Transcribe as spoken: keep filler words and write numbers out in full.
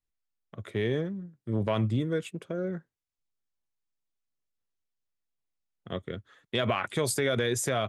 Okay. Wo waren die in welchem Teil? Okay. Ja, aber Arceus, Digga, der ist ja,